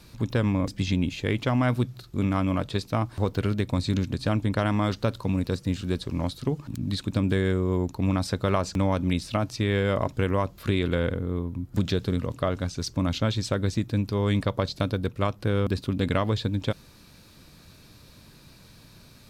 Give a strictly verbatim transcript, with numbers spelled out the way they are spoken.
putem sprijini. Și aici am mai avut în anul acesta hotărâri de Consiliul Județean prin care am mai ajutat comunități din județul nostru. Discutăm de Comuna Săcălați, noua administrație a preluat frâiele bugetului local, ca să spun așa, și s-a găsit într-o incapacitate de plată destul de gravă și atunci